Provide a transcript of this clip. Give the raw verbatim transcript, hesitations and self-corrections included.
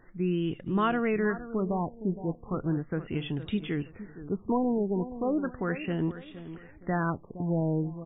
the moderator for that is the Portland Association of Teachers. This morning we're going to play the portion that was